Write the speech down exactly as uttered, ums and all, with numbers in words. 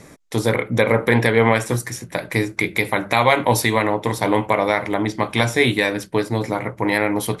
Entonces de, de repente había maestros que, se, ta- que, que, que faltaban o se iban a otro salón para dar la misma clase y ya después nos la reponían a nosotros.